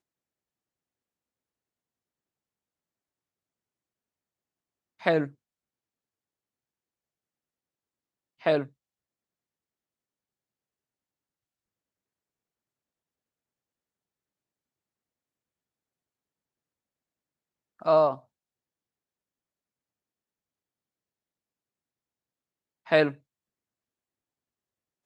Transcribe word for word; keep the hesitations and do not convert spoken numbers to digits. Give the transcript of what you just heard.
حلو. حلو. آه. حلو.